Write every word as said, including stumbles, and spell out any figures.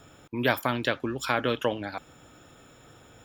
ผมอยากฟังจากคุณลูกค้าโดยตรงนะครับ